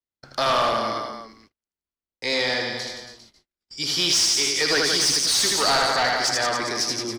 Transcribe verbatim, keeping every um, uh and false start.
Um, and he's, it, like, he's super out of practice now because he moved